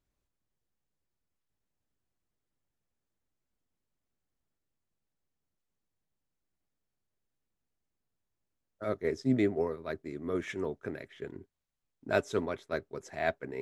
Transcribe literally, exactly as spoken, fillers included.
Okay, so you mean more like the emotional connection, not so much like what's happening.